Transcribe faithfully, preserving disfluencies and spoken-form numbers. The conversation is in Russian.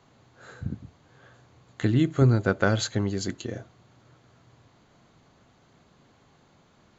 клипы на татарском языке